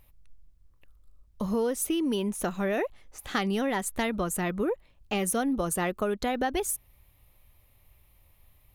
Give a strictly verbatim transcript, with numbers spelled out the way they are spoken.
হো ছি মিন চহৰৰ স্থানীয় ৰাস্তাৰ বজাৰবোৰ এজন বজাৰ কৰোঁতাৰ বাবে